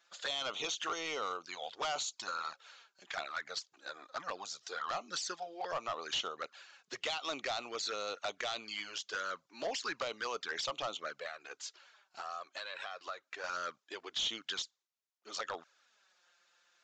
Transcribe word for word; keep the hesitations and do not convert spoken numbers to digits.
a fan of history or the Old West, uh, kind of, I guess, I don't know, was it around the Civil War? I'm not really sure, but the Gatling gun was a, a gun used uh, mostly by military, sometimes by bandits, um, and it had like, uh, it would shoot just, it was like a